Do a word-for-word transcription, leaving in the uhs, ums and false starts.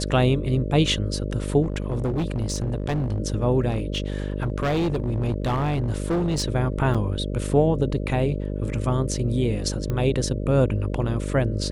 exclaim in impatience at the thought of the weakness and dependence of old age, and pray that we may die in the fullness of our powers before the decay of advancing years has made us a burden upon our friends